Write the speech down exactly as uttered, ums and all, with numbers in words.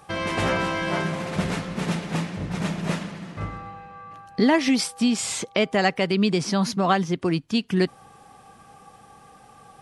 La justice est à l'Académie des sciences morales et politiques le